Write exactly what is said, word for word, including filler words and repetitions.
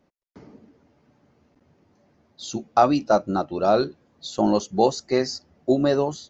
Su hábitat natural son los bosques húmedos